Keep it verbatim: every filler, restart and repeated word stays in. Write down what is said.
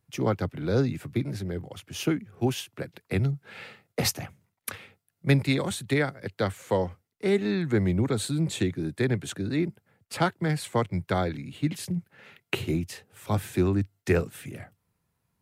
tur, der blev lavet i forbindelse med vores besøg hos blandt andet Asta. Men det er også der, at der for elleve minutter siden tjekkede denne besked ind. Tak, Mads, for den dejlige hilsen. Kate fra Philadelphia.